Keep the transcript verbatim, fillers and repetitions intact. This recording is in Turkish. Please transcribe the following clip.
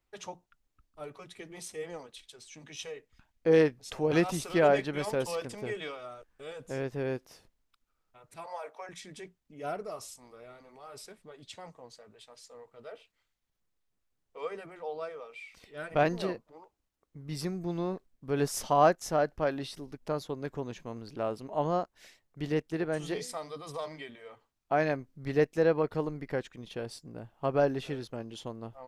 çok alkol tüketmeyi sevmiyorum açıkçası. Çünkü şey Evet, mesela ben tuvalet sırada ihtiyacı bekliyorum mesela tuvaletim sıkıntı. geliyor ya. Evet. Evet, evet. Ya tam alkol içilecek yer de aslında yani maalesef ben içmem konserde şahsen o kadar. Öyle bir olay var. Yani Bence bilmiyorum. Bu bizim bunu böyle saat saat paylaşıldıktan sonra konuşmamız lazım. Ama biletleri otuz bence Nisan'da da zam geliyor. aynen biletlere bakalım birkaç gün içerisinde. Evet. Haberleşiriz bence sonra.